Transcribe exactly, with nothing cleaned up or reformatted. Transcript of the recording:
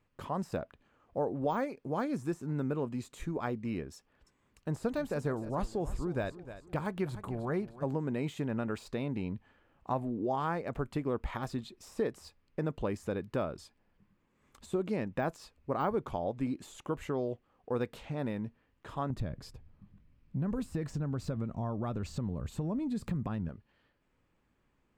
concept? Or why why is this in the middle of these two ideas? And sometimes as I rustle through that, God gives great illumination and understanding of why a particular passage sits in the place that it does. So again, that's what I would call the scriptural or the canon context. Number six and number seven are rather similar. So let me just combine them.